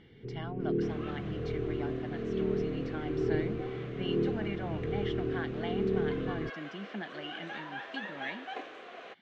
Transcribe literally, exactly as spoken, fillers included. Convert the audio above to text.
Tau looks unlikely to reopen its doors anytime soon. The Tongariro National Park landmark closed indefinitely in early February.